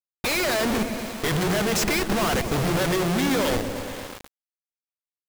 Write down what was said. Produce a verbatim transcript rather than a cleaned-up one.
And if you have a skate product, if you have a wheel,